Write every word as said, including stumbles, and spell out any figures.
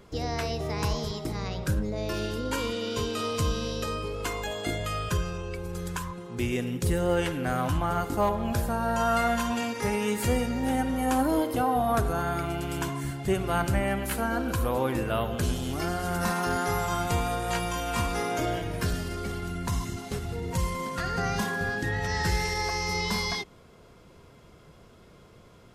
Chơi xây thành ly. Biển chơi nào mà không sang, thì xin em nhớ cho rằng thêm vàn em sán rồi lòng ai.